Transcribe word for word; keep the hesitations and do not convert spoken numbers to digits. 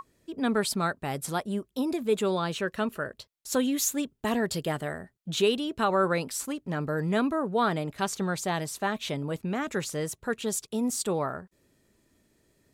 Sleep Number smart beds let you individualize your comfort, so you sleep better together. J D Power ranks Sleep Number number one in customer satisfaction with mattresses purchased in-store.